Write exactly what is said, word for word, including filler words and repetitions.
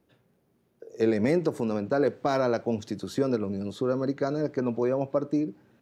elementos fundamentales para la Constitución de la Unión Suramericana, es que no podíamos partir